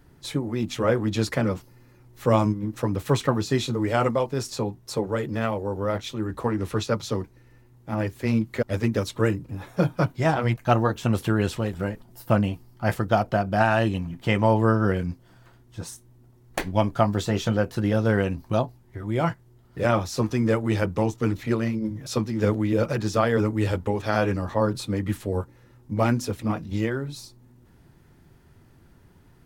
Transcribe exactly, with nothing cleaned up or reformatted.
two weeks, right? We just kind of, from from the first conversation that we had about this till till right now, where we're actually recording the first episode, and I think I think that's great. Yeah, I mean, God works in mysterious ways, right? It's funny. I forgot that bag, and you came over, and just one conversation led to the other, and well, here we are. Yeah, something that we had both been feeling, something that we uh, a desire that we had both had in our hearts, maybe for months, if not years.